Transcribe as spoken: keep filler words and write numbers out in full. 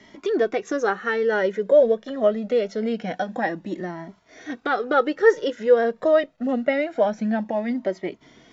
I think the taxes are high lah. If you go on working holiday, actually you can earn quite a bit lah. But but because if you are going comparing for a Singaporean perspective,